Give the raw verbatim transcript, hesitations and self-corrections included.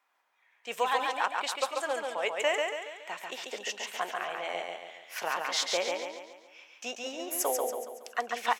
die vorher nicht abgesprochen, sondern heute darf ich dem Stefan eine Frage stellen, die ihn so an die